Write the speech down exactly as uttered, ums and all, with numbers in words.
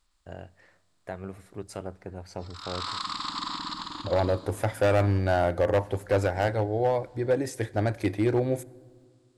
آه، تعمله في فروت سالاد كده في سلطة فواكه. هو انا التفاح فعلا جربته في كذا حاجة، وهو بيبقى ليه استخدامات كتير ومفيد.